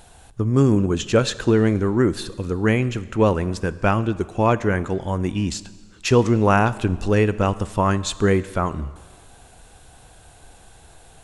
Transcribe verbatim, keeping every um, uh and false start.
The moon was just clearing the roofs of the range of dwellings that bounded the quadrangle on the east. Children laughed and played about the fine sprayed fountain.